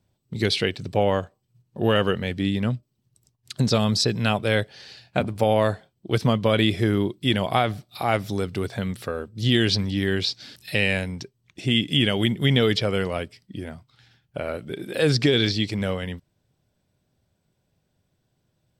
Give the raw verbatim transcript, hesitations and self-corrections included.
you go straight to the bar or wherever it may be, you know? And so I'm sitting out there at the bar with my buddy who, you know, I've, I've lived with him for years and years, and he, you know, we, we know each other like, you know, uh, as good as you can know any.